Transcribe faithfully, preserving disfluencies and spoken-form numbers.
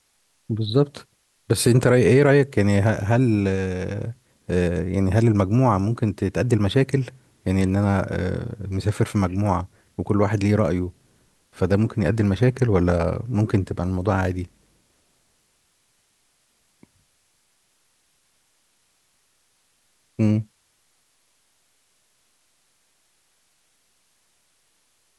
بالظبط. بس انت رأي ايه رأيك يعني ه- هل آه، آه، يعني هل المجموعة ممكن تتأدي المشاكل؟ يعني ان انا آه، مسافر في مجموعة وكل واحد ليه رأيه، فده ممكن يؤدي المشاكل ولا ممكن تبقى الموضوع عادي؟ امم.